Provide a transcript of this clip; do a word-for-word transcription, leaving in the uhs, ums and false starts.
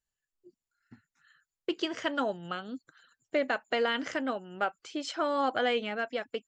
ไปกินขนมมั้ง ไปแบบ ไปร้านขนมแบบที่ชอบ อะไรอย่างเงี้ย แบบอยากไป